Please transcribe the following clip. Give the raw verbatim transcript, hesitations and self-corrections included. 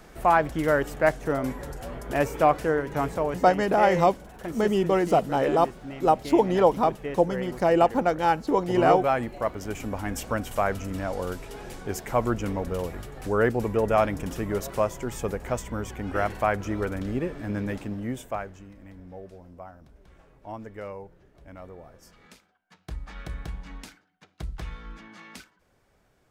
five gigahertz spectrum, as Doctor Johnson was saying. ไปไม่ได้ครับไม่มีบริษัทไหนรับรับช่วงนี้หรอกครับคงไม่มีใครรับพนักงานช่วงนี้แล้ว The real value proposition behind Sprint's five G network is coverage and mobility. We're able to build out in contiguous clusters so that customers can grab five G where they need it, and then they can use five G in a mobile environment, on the go and otherwise.